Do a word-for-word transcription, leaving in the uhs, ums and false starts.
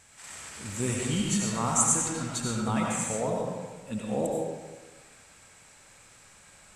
The heat lasted until nightfall and all